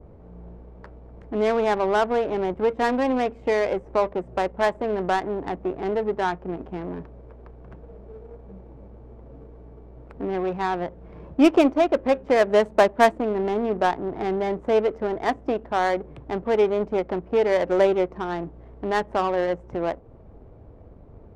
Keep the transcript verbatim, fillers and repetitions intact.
And there we have a lovely image, which I'm going to make sure is focused by pressing the button at the end of the document camera. And there we have it. You can take a picture of this by pressing the menu button and then save it to an S D card and put it into your computer at a later time. And that's all there is to it.